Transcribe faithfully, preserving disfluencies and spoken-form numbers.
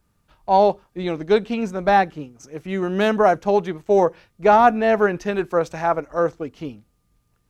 All, you know, the good kings and the bad kings. If you remember, I've told you before, God never intended for us to have an earthly king.